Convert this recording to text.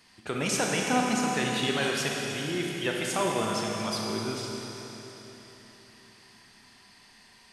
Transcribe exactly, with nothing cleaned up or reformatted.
Que eu nem sabia, nem tava pensando que a gente ia, mas eu sempre vi e já fui salvando assim algumas coisas.